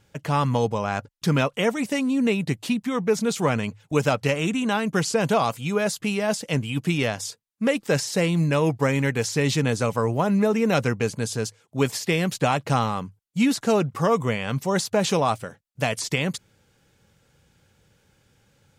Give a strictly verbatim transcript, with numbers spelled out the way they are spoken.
.com mobile app to mail everything you need to keep your business running with up to eighty-nine percent off U S P S and U P S. Make the same no-brainer decision as over one million other businesses with Stamps dot com. Use code PROGRAM for a special offer. That's Stamps.